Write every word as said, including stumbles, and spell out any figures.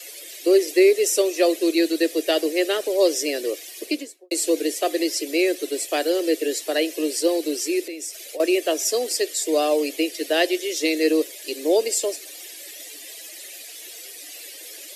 Dois deles são de autoria do deputado Renato Rosendo, o que dispõe sobre o estabelecimento dos parâmetros para a inclusão dos itens orientação sexual, identidade de gênero e nome social.